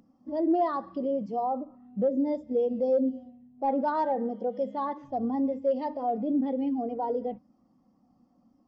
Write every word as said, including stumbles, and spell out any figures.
कल में आपके लिए जॉब, बिजनेस, लेन देन, परिवार और मित्रों के साथ संबंध, सेहत और दिन भर में होने वाली घटना